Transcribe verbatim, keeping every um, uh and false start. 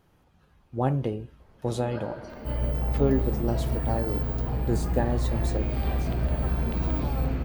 One day, Poseidon, filled with lust for Tyro, disguised himself as her.